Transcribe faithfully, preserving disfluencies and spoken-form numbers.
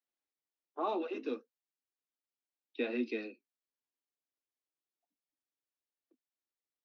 हाँ वही तो। क्या है क्या है।